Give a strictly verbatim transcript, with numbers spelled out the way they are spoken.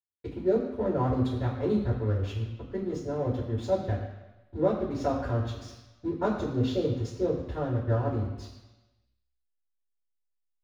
If you go before an audience without any preparation or previous knowledge of your subject, you ought to be self-conscious. You ought to be ashamed to steal the time of your audience.